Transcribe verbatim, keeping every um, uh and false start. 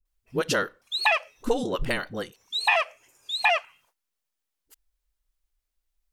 which are cool, apparently.